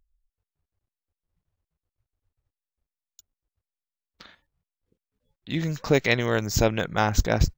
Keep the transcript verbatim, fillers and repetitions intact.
You can click anywhere in the subnet mask